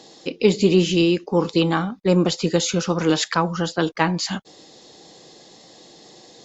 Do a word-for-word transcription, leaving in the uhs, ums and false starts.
és dirigir i coordinar la investigació sobre les causes del càncer.